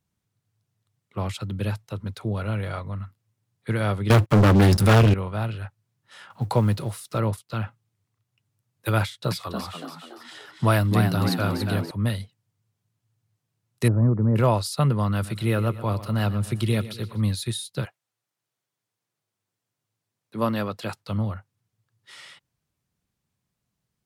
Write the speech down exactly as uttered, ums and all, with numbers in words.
Lars hade berättat med tårar i ögonen. Hur övergreppen bara blivit värre och värre. Och kommit oftare och oftare. Det värsta, sa Lars, var ändå inte hans övergrepp på mig. Det som gjorde mig rasande var när jag fick reda på att han även förgrep sig på min syster. Det var när jag var tretton år.